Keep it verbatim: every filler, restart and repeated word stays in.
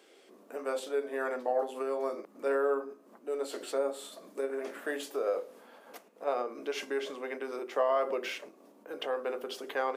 invested in here and in Bartlesville, and they're doing a success. They've increased the um, distributions we can do to the tribe, which in turn benefits the county.